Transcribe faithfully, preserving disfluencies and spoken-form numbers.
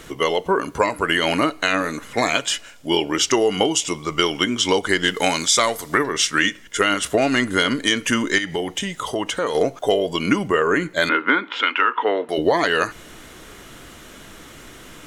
Developer and property owner Aaron Flatch will restore most of the buildings located on South River Street, transforming them into a boutique hotel called the Newberry, an event center called the Wire,